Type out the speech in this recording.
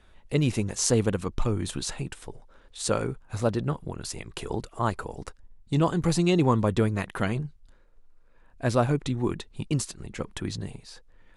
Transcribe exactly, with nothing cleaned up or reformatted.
Anything that savoured of a pose was hateful, so, as I did not want to see him killed, I called, "You're not impressing anyone by doing that, Crane." As I hoped he would, he instantly dropped to his knees.